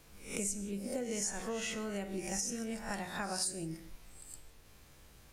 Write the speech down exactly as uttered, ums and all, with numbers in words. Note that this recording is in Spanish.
que simplifica el desarrollo de aplicaciones para Java Swing.